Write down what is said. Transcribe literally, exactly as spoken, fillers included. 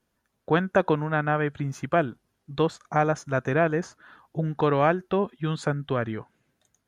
Cuenta con una nave principal, dos alas laterales, un coro alto y un santuario.